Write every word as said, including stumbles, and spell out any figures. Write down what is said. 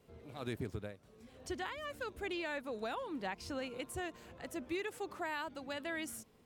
How do you feel today? Today I feel pretty overwhelmed, actually. It's a it's a beautiful crowd. The weather is